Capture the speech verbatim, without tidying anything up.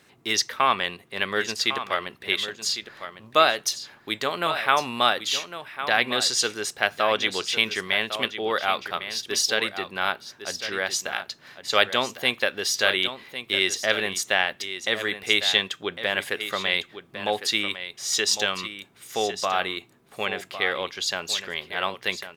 is common in emergency department patients, but we don't know how much diagnosis of this pathology will change your management or outcomes. This study did not address that. So I don't think that this study is evidence that every patient would benefit from a multi-system, full-body point-of-care ultrasound screen. I don't think